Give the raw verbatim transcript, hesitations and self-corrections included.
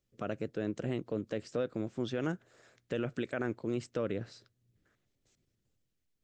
para que tú entres en contexto de cómo funciona, te lo explicarán con historias.